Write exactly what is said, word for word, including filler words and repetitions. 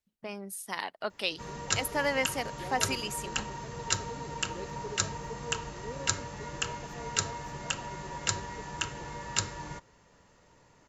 Pensar. Ok, esta debe ser facilísima.